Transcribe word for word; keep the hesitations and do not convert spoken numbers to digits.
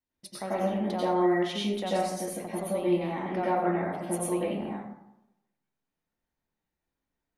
President of Delaware, Chief Justice of Pennsylvania, and Governor of Pennsylvania.